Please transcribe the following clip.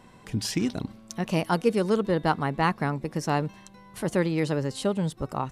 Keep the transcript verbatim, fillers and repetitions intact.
can see them. Okay, I'll give you a little bit about my background because I'm, for thirty years I was a children's book author.